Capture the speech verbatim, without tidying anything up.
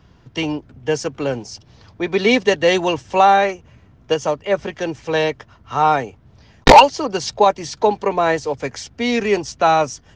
disciplines. We believe that they will fly the South African flag high. Also, the squad is comprised of experienced stars